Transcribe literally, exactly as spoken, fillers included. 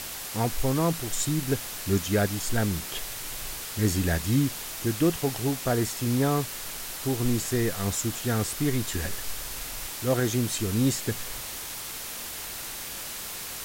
en prenant pour cible le djihad islamique. Mais il a dit que d'autres groupes palestiniens fournissaient un soutien spirituel. Le régime sioniste